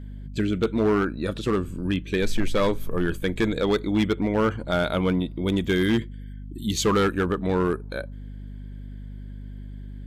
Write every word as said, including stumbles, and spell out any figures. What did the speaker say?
there's a bit more, you have to sort of replace yourself or your thinking a, w- a wee bit more, uh, and when you, when you do, you sort of, you're a bit more uh,